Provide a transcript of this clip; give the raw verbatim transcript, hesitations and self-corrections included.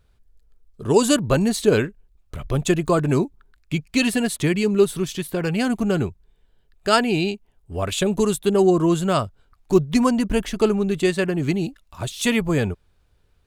Roger Bannister ప్రపంచ రికార్డును కిక్కిరిసిన స్టేడియంలో సృష్టిస్తాడని అనుకున్నాను, కానీ వర్షం కురుస్తున్న ఓ రోజున కొద్దిమంది ప్రేక్షకుల ముందు చేసాడని విని ఆశ్చర్యపోయాను.